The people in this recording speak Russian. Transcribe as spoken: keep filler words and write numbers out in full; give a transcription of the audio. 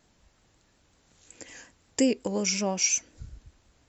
ты лжешь